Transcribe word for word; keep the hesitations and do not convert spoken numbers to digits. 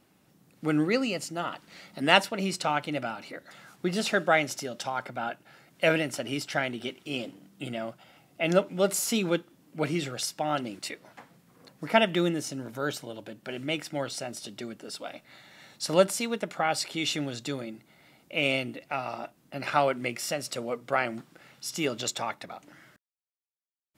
when really it's not. And that's what he's talking about here. We just heard Brian Steele talk about evidence that he's trying to get in, you know, and let's see what, what he's responding to. We're kind of doing this in reverse a little bit, but it makes more sense to do it this way. So let's see what the prosecution was doing and, uh, and how it makes sense to what Brian Steele just talked about.